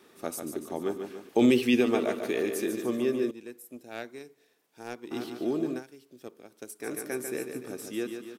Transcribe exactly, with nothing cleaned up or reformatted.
fassen bekomme, um mich wieder mal aktuell zu informieren. Denn die letzten Tage habe ich ohne Nachrichten verbracht, was ganz, ganz selten passiert.